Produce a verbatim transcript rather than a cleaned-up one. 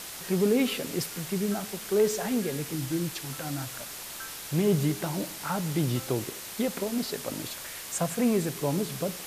Tribulation, इस पृथ्वी में आपको क्लेश आएंगे, लेकिन दिल छोटा ना कर, मैं जीता हूँ आप भी जीतोगे, ये प्रॉमिस है परमेश्वर। Suffering is a promise but